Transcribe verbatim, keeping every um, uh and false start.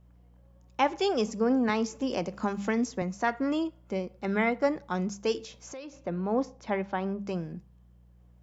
Everything is going nicely at the conference when suddenly the American on stage says the most terrifying thing.